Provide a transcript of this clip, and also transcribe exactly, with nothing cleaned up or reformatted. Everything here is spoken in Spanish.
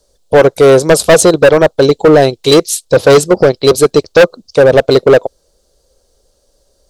porque es más fácil ver una película en clips de Facebook o en clips de TikTok que ver la película completa.